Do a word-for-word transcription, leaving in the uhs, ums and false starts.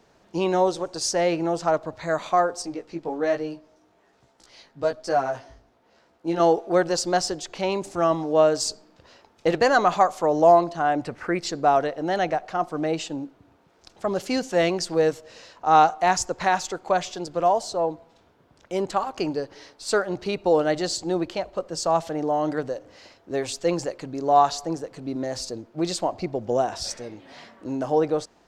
He knows what to say. He knows how to prepare hearts and get people ready. But, uh, you know, where this message came from was, it had been on my heart for a long time to preach about it, and then I got confirmation from a few things with uh, ask the pastor questions, but also in talking to certain people, and I just knew we can't put this off any longer, that there's things that could be lost, things that could be missed, and we just want people blessed, and, and the Holy Ghost